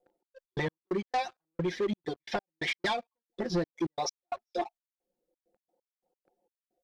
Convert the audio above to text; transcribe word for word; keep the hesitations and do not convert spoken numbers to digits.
Le autorità hanno riferito di farmaci e alcol presenti nella stanza.